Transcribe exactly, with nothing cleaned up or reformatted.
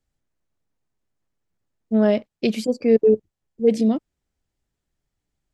Ouais. Et tu sais ce que... Ouais, dis-moi.